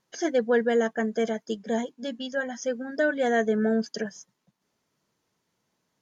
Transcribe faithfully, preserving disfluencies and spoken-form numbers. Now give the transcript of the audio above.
Se devuelve a la cantera Tigray debido a la segunda oleada de monstruos.